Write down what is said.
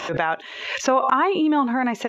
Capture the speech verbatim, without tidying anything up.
about. So I emailed her and I said,